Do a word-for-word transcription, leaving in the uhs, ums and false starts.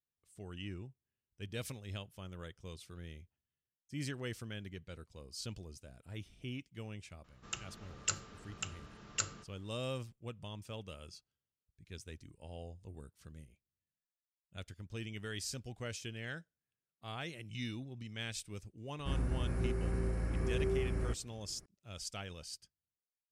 for you. They definitely help find the right clothes for me. It's an easier way for men to get better clothes. Simple as that. I hate going shopping. Ask my wife. I freaking hate it. So I love what Bombfell does because they do all the work for me. After completing a very simple questionnaire, I and you will be matched with one-on-one people, a dedicated personal uh, stylist.